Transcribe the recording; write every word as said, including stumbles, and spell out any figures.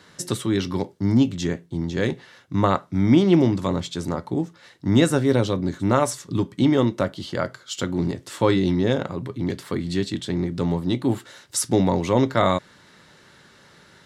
stosujesz go nigdzie indziej, ma minimum dwanaście znaków, nie zawiera żadnych nazw lub imion, takich jak szczególnie Twoje imię albo imię Twoich dzieci czy innych domowników, współmałżonka,